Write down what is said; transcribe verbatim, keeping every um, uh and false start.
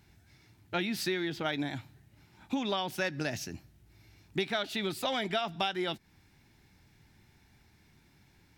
Are you serious right now? Who lost that blessing? Because she was so engulfed by the